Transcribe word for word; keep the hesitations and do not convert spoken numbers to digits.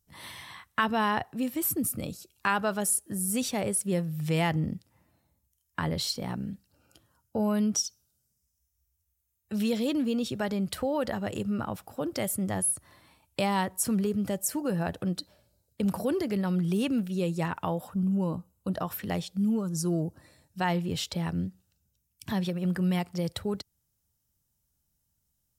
Aber wir wissen es nicht. Aber was sicher ist, wir werden alle sterben. Und wir reden wenig über den Tod, aber eben aufgrund dessen, dass er zum Leben dazugehört. Und im Grunde genommen leben wir ja auch nur und auch vielleicht nur so, weil wir sterben. Habe ich aber eben gemerkt, der Tod